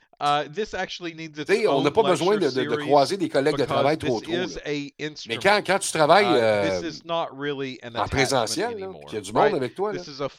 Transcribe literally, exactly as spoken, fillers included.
Uh, this actually needs its own on n'a pas besoin de, de, de croiser des collègues de travail trop trop. Mais quand, quand tu travailles euh, uh, really en présentiel, là, qu'il y a du monde right? avec toi, this là. Is a